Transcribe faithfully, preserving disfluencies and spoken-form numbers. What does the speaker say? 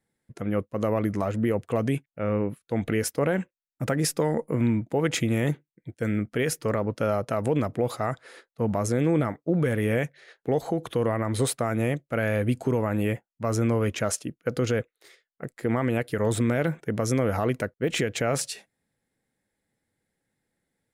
tam neodpadávali dlažby, obklady v tom priestore. A takisto po väčšine ten priestor, alebo teda tá vodná plocha toho bazénu nám uberie plochu, ktorá nám zostane pre vykurovanie bazénovej časti. Pretože ak máme nejaký rozmer tej bazénovej haly, tak väčšia časť